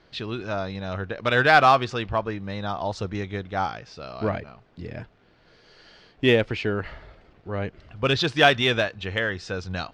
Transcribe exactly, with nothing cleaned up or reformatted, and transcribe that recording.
she, uh, you know, her, da- but her dad obviously probably may not also be a good guy. So I right, don't know. yeah, yeah, for sure, right. But it's just the idea that Jaehaerys says no.